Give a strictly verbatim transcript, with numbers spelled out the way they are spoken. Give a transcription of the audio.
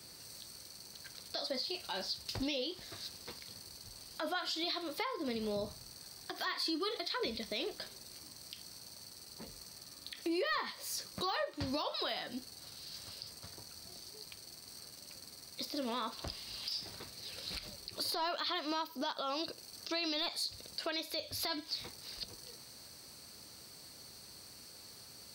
That's basically as me. I've actually haven't failed them anymore. I've actually won a challenge, I think. Yes! Go Bromwell! Instead of my mouth. So, I hadn't mouthed that long. Three minutes, twenty-six, seven.